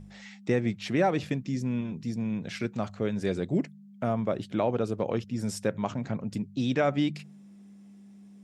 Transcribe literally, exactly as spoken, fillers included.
Der wiegt schwer, aber ich finde diesen, diesen Schritt nach Köln sehr, sehr gut, ähm, weil ich glaube, dass er bei euch diesen Step machen kann und den Eder-Weg